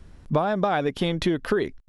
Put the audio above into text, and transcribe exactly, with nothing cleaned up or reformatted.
By and by they came to a creek.